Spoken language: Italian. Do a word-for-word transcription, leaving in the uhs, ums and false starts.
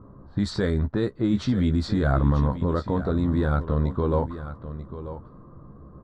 Si sente e i civili si armano, lo racconta l'inviato Nicolò.